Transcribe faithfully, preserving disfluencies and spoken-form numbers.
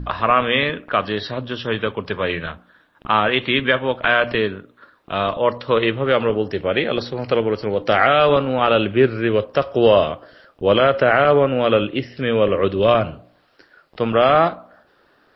হারামের কাজে সাহায্য সহযোগিতা করতে পারি না। আর এটি ব্যাপক আয়াতের অর্থ এভাবে আমরা বলতে পারি, আল্লাহ সুবহানাহু ওয়া তাআলা বলেছেন ওয়া তাআওয়ানু আলাল বিররি ওয়াত তাকওয়া ওয়া লা তাআওয়ানু আলাল ইসমি ওয়াল উদওয়ান, তোমরা